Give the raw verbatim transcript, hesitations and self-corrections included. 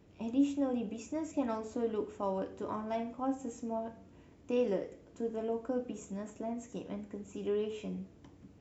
additionally business can also look forward to online courses more tailored to the local business landscape and consideration